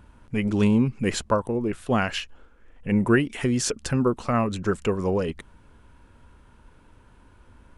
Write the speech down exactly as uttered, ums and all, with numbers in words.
They gleam, they sparkle, they flash, and great heavy September clouds drift over the lake.